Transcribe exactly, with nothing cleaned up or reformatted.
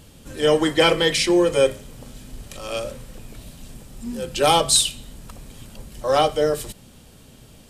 You know, we've got to make sure that uh, you know, jobs are out there for